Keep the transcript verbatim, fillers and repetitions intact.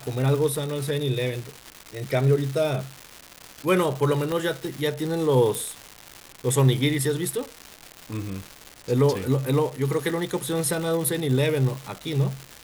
comer algo sano en seven eleven. En cambio ahorita, bueno, por lo menos ya, te- ya tienen los, los onigiri, ¿sí has visto? Ujú. Es lo, es Sí. lo- es lo- yo creo que es la única opción sana de un seven eleven, ¿no? Aquí, ¿no?